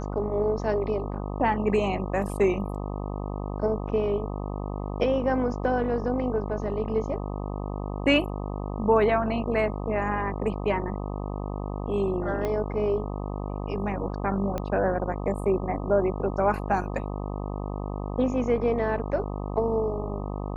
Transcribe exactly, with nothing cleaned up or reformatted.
como sangrienta. Sangrienta, sí. Ok. E digamos, ¿todos los domingos vas a la iglesia? Sí, voy a una iglesia cristiana y, Ay, ok. y me gusta mucho, de verdad que sí, me, lo disfruto bastante. ¿Y si se llena harto? O...